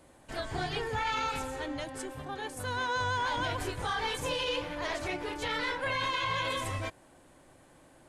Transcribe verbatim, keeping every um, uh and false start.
Still falling flat. A note to follow so. A note to follow tea. A drink of jam and bread.